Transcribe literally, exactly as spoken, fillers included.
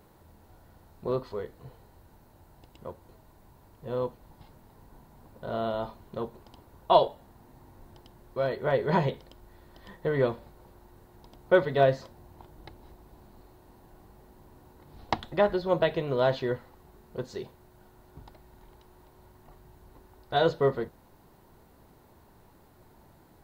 We'll look for it. Nope. Nope. Uh, nope. Oh! Right, right, right. Here we go. Perfect, guys. I got this one back in the last year. Let's see. That was perfect.